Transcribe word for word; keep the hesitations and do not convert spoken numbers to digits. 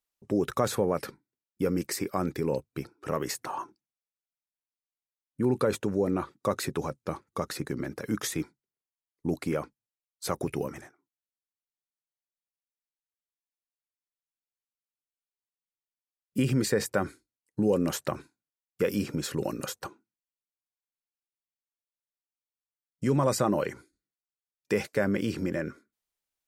puut kasvavat ja miksi antilooppi ravistaa. Julkaistu vuonna kaksituhattakaksikymmentäyksi. Lukija Saku Tuominen. Ihmisestä, luonnosta ja ihmisluonnosta. Jumala sanoi, tehkäämme ihminen,